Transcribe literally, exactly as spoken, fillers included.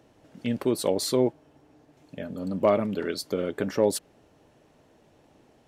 inputs also, and on the bottom there is the controls.